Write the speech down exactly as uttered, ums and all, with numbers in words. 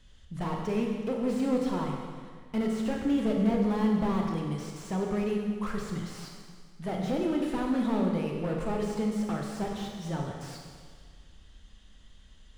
That day, it was Yuletide, and it struck me that Ned Land badly missed celebrating Christmas. That genuine family holiday where Protestants are such zealots.